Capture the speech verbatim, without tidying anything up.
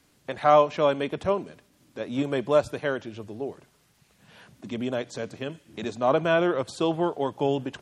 And how shall I make atonement, that you may bless the heritage of the Lord? The Gibeonite said to him, It is not a matter of silver or gold between